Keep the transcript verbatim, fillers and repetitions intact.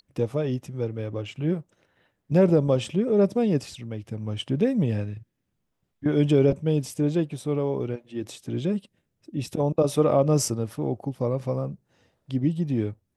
İlk defa eğitim vermeye başlıyor. Nereden başlıyor? Öğretmen yetiştirmekten başlıyor değil mi yani? Önce öğretmen yetiştirecek ki sonra o öğrenci yetiştirecek. İşte ondan sonra ana sınıfı, okul falan falan gibi gidiyor.